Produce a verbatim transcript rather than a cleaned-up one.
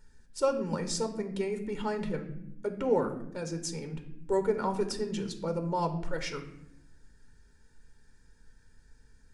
Suddenly something gave behind him, a door, as it seemed, broken off its hinges by the mob pressure.